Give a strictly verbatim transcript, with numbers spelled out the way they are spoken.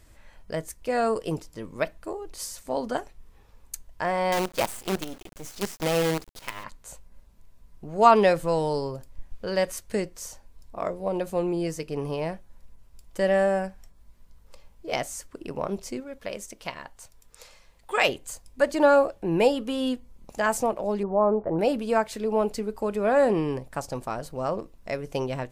Let's go into the records folder. And yes, indeed, it is just named Cat. Wonderful. Let's put our wonderful music in here. Ta-da. Yes, we want to replace the cat. Great. But you know, maybe that's not all you want, and maybe you actually want to record your own custom files. Well, everything you have